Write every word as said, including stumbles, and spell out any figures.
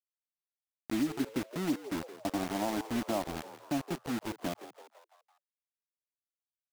Правительство Северсия образовалось недавно, в конце семидесятых.